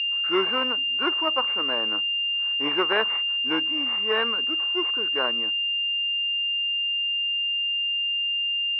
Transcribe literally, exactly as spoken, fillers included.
Je jeûne deux fois par semaine et je verse le dixième de tout ce que je gagne.